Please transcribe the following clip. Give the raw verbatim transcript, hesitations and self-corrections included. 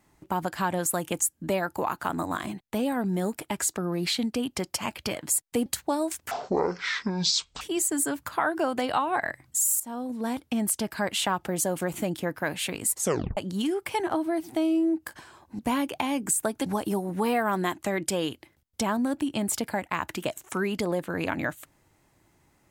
avocados like it's their guac on the line. They are milk expiration date detectives. They twelve precious pieces of cargo they are. So let Instacart shoppers overthink your groceries. So you can overthink bag eggs like the what you'll wear on that third date. Download the Instacart app to get free delivery on your